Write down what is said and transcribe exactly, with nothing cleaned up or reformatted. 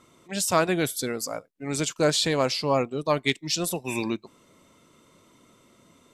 Geçmişi sahne gösteriyoruz artık. Günümüzde çok kadar şey var, şu var diyoruz. Ama geçmişi nasıl huzurluyduk?